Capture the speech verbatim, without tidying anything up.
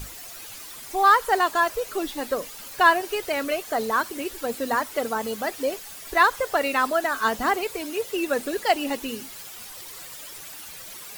હું આ સલાહકારથી ખુશ હતો કારણ કે તેમણે કલાક દીઠ વસૂલાત કરવાને બદલે પ્રાપ્ત પરિણામોના આધારે તેમની ફી વસૂલ કરી હતી.